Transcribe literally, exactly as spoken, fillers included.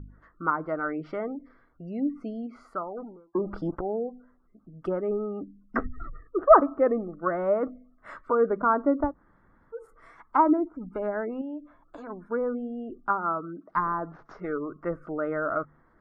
my generation, you see so many people getting like getting red for the content that and it's very it really um adds to this layer of